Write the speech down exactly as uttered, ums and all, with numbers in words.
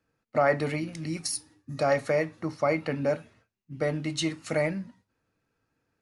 Pryderi leaves Dyfed to fight under Bendigeidfran.